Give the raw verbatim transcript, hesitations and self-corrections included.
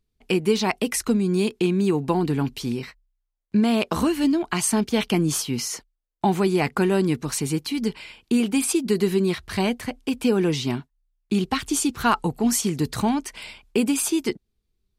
est déjà excommunié et mis au ban de l'Empire. Mais revenons à Saint Pierre Canisius. Envoyé à Cologne pour ses études, il décide de devenir prêtre et théologien. Il participera au Concile de Trente et décide